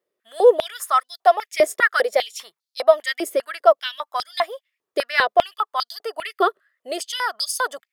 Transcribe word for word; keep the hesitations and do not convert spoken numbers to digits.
ମୁଁ ମୋର ସର୍ବୋତ୍ତମ ଚେଷ୍ଟା କରିଚାଲିଛି, ଏବଂ ଯଦି ସେଗୁଡ଼ିକ କାମ କରୁନାହିଁ, ତେବେ ଆପଣଙ୍କ ପଦ୍ଧତିଗୁଡ଼ିକ ନିଶ୍ଚୟ ଦୋଷଯୁକ୍ତ।